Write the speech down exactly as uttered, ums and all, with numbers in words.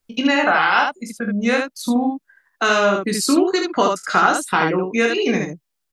Irene Rath ist bei mir zu äh, Besuch im Podcast. Hallo Irene.